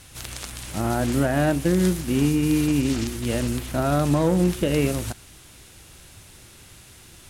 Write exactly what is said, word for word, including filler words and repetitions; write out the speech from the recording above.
I'd rather be in some old jailhouse.